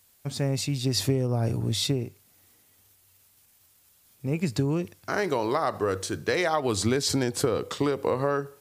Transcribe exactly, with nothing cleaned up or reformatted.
I'm saying she just feel like, well, shit. Niggas do it. I ain't gonna lie, bro. Today I was listening to a clip of her